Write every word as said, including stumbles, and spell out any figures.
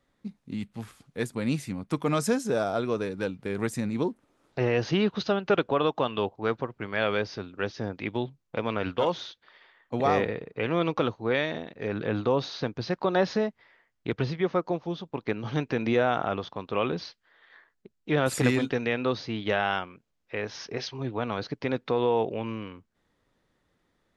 y puf, es buenísimo. ¿Tú conoces eh, algo de, del- de Resident Evil? Eh, sí, justamente recuerdo cuando jugué por primera vez el Resident Evil, eh, bueno, el Ah, dos. wow. Eh, el uno nunca lo jugué, el, el dos empecé con ese y al principio fue confuso porque no le entendía a los controles y una vez que le fui Sí, entendiendo, sí, ya es, es muy bueno, es que tiene todo un,